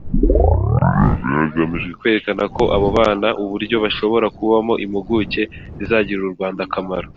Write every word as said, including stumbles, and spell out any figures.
bigamije kwerekana ko abo bana uburyo bashobora kubamo impuguke zizagirira u Rwanda akamaro